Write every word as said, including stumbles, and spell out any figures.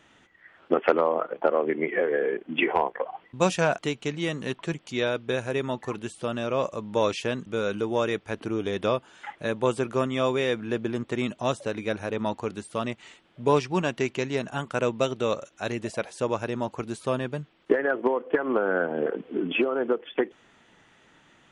مثلا تراوی جیهان را باشه تکلین ترکیه به حرم کردستان را باشن به لوار پترول دا بازرگانیاوی لبلنترین آست لگل حرم کردستان باجبون تکلین انقره و بغدا ارید سر حساب حرم کردستان بن یعنی از بار کم جیان دا تشتک